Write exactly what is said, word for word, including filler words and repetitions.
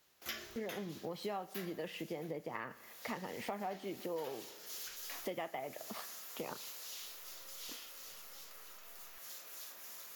就是嗯，我需要自己的时间在家看看刷刷剧，就在家待着，这样。